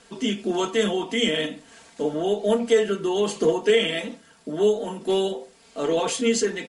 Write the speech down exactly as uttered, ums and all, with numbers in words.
कुव्वतें होती हैं तो वो उनके जो दोस्त होते हैं वो उनको रोशनी से